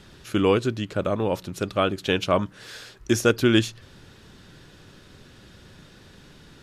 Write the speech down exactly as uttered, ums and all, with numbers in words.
für Leute, die Cardano auf dem zentralen Exchange haben, ist natürlich